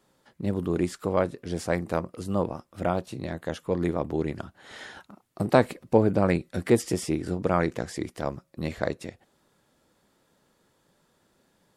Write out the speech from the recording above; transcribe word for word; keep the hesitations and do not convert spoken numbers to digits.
Nebudú riskovať, že sa im tam znova vráti nejaká škodlivá burina. A tak povedali, keď ste si ich zobrali, tak si ich tam nechajte.